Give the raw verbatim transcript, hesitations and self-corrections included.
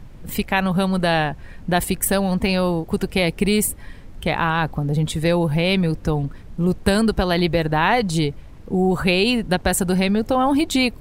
ficar no ramo da, da ficção. Ontem eu cutuquei a Cris, que é, ah, quando a gente vê o Hamilton lutando pela liberdade, o rei da peça do Hamilton é um ridículo.